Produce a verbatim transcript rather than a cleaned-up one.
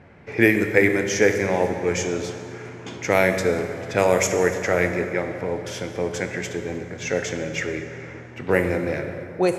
hitting the pavement, shaking all the bushes, trying to tell our story to try and get young folks and folks interested in the construction industry to bring them in. With